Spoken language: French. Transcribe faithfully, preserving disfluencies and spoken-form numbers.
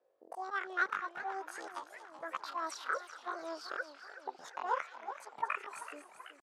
Divers macropolitiques, ponctuation, religion, discours, typographie.